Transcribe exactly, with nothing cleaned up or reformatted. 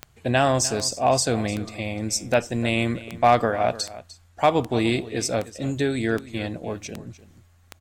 Analysis also maintains that the name Bhagorat probably is of Indo-European origin.